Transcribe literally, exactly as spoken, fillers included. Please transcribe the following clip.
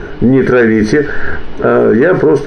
не травите. Я просто